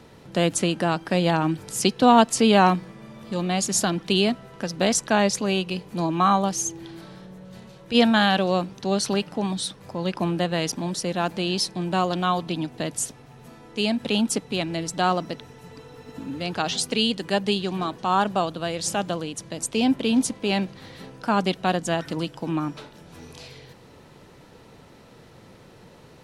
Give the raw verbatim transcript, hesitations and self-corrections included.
teicīgākajā situācijā, jo mēs esam tie, kas bezskaislīgi no malas piemēro tos likumus, ko likumdevējs mums ir radījis un dala naudiņu pēc tiem principiem, nevis dala, bet vienkārši strīda gadījumā pārbauda, vai ir sadalīts pēc tiem principiem, kādi ir paredzēti likumā.